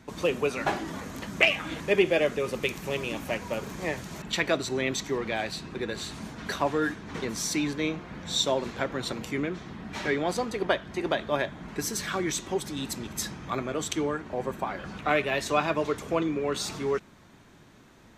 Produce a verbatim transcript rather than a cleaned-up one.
Play wizard. Bam! It'd be better if there was a big flaming effect, but yeah. Check out this lamb skewer, guys. Look at this. Covered in seasoning, salt and pepper, and some cumin. Here, you want some? Take a bite. Take a bite. Go ahead. This is how you're supposed to eat meat. On a metal skewer over fire. Alright guys, so I have over twenty more skewers.